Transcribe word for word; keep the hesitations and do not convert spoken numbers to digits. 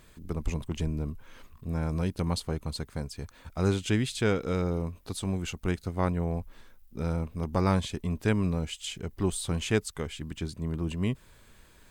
na porządku dziennym, no i to ma swoje konsekwencje. Ale rzeczywiście to, co mówisz o projektowaniu na balansie intymność plus sąsiedzkość i bycie z innymi ludźmi,